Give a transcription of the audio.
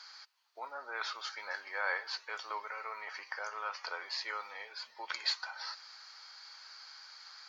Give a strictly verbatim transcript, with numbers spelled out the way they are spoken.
Una de sus finalidades es lograr unificar las tradiciones budistas.